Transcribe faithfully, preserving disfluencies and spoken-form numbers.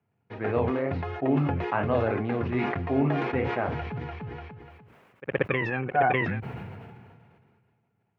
w punt another music punt d k. Presenta.